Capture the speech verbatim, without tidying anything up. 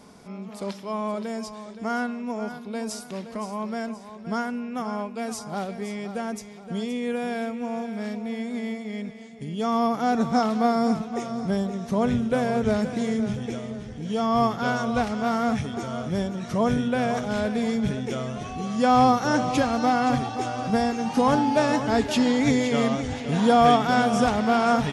تو خالص من مخلص تو کامل من ناقص حبیبت میر مومنین یا ارحم من کل رحیم یا اعلم من کل علیم یا احکم من کل حکیم یا اعظم